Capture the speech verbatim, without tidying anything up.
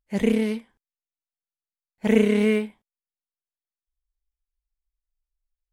R, R.